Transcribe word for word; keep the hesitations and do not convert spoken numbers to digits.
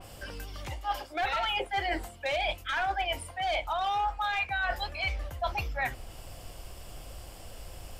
Remember when you said it's spit? I don't think it's spit. Oh my god, look, it's something drip.